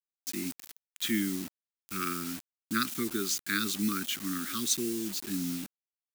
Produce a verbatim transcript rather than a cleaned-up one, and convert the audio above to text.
to uh, not focus as much on our households and